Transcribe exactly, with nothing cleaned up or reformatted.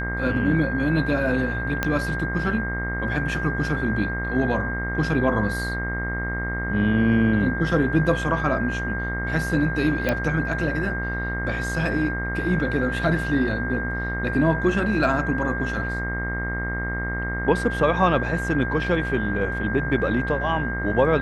آه، بما بما انك جا- جبت بقى سيره الكشري، ما بحبش اكل الكشري في البيت، هو بره كشري بره بس. لكن امم. الكشري البيت ده بصراحه لا، مش بحس ان انت ايه يعني بتعمل اكله كده، بحسها ايه كئيبه كده، مش عارف ليه يعني بجد. لكن هو الكشري لا، انا اكل بره الكشري احسن. بص بصراحة أنا بحس إن الكشري في ال... في البيت بيبقى ليه طعم، وبره